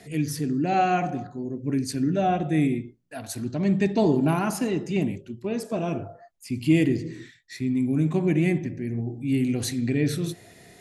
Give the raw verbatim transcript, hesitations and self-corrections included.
el celular, del cobro por el celular, de absolutamente todo. Nada se detiene. Tú puedes parar si quieres, sin ningún inconveniente, pero y los ingresos